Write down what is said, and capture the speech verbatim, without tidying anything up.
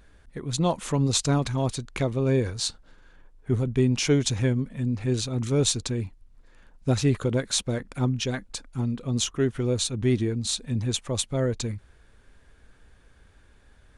It was not from the stout-hearted cavaliers, who had been true to him in his adversity, that he could expect abject and unscrupulous obedience in his prosperity.